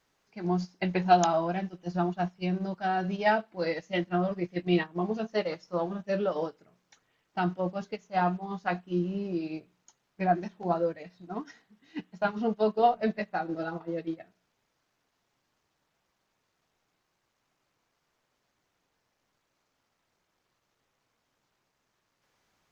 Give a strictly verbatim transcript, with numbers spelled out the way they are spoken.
que hemos empezado ahora, entonces vamos haciendo cada día, pues el entrenador dice, mira, vamos a hacer esto, vamos a hacer lo otro. Tampoco es que seamos aquí grandes jugadores, ¿no? Estamos un poco empezando la mayoría.